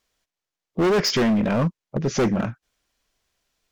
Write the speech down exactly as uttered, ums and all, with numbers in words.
Helix string, you know, of the sigma.